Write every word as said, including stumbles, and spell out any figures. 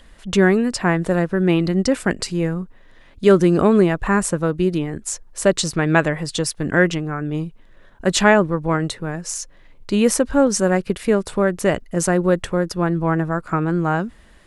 during the time that I've remained indifferent to you, yielding only a passive obedience, such as my mother has just been urging on me, a child were born to us, do you suppose that I could feel towards it as I would towards one born of our common love?